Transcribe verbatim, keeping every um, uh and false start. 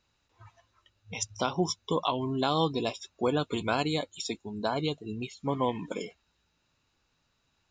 Está justo a un lado de la escuela primaria y secundaria del mismo nombre.